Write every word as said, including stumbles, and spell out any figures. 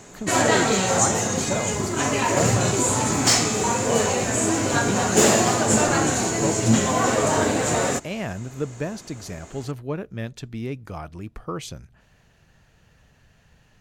And the best examples of what it meant to be a godly person.